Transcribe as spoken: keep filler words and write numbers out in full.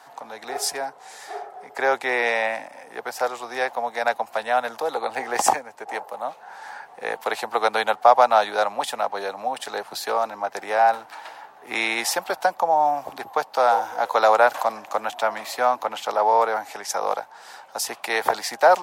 con la iglesia. Y creo que, yo pensaba el otro día como que han acompañado en el duelo con la iglesia en este tiempo, ¿no? Eh, por ejemplo, cuando vino el Papa nos ayudaron mucho, nos apoyaron mucho en la difusión, en material, y siempre están como dispuestos a, a colaborar con, con nuestra misión, con nuestra labor evangelizadora. Así que felicitarlos.